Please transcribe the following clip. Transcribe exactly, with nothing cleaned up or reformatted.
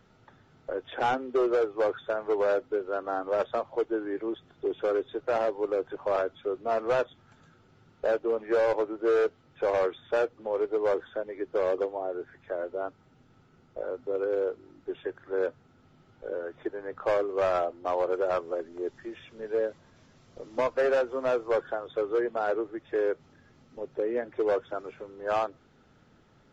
چند دوز از واکسن رو باید بزنن و اصلا خود ویروس دچار چه تحولاتی خواهد شد. من در دنیا حدود چهارصد مورد واکسنی که تا حالا معرفی کردن داره به شکل کلینیکال و موارد اولیه پیش میره. ما غیر از اون از واکسن سازای معروفی که مدعی هم که واکسنشون میان